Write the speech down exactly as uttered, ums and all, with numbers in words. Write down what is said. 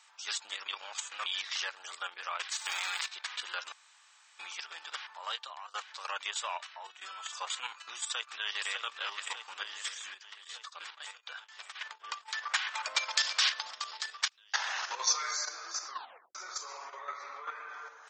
Керісінде оңтүстік екі жарым жылдан бері айтысты мемлекеттік тілдерін жүргендігін. Алайда Азаттық радиосы аудио нұсқасын өз сайтында жариялап, әуез оқымда үздіксіз өткізіп жатқанын айтты.